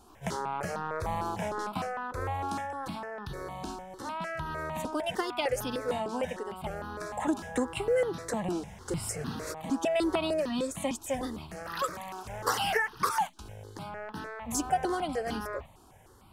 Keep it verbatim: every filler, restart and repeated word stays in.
そこに書いてあるセリフを覚えてください。これドキュメンタリーですよ。ドキュメンタリーには演出は必要なんだよ。実家泊まるんじゃないんですか？